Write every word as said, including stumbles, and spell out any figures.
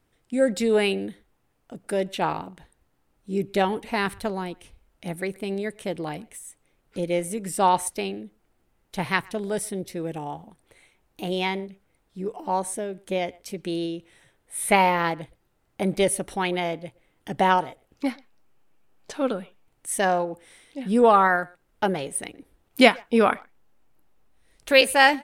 You're doing a good job. You don't have to like everything your kid likes. It is exhausting to have to listen to it all. And you also get to be sad and disappointed about it. Yeah, totally. So yeah. You are amazing. Yeah, you are. Teresa,